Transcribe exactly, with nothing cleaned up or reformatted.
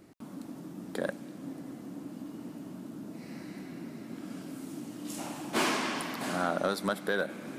Okay. Ah, that was much better.